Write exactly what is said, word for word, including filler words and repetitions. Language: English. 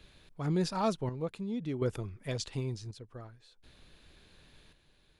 Why, Miss Osborne, what can you do with 'em? Asked Haynes in surprise.